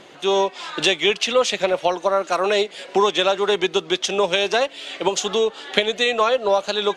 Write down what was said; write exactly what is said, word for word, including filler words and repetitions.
যে গ্রিড ছিল সেখানে ফল্ট করার কারণেই পুরো জেলা জুড়ে বিদ্যুৎ বিচ্ছিন্ন হয়ে যায় এবং শুধু ফেনীতেই নয়, নোয়াখালী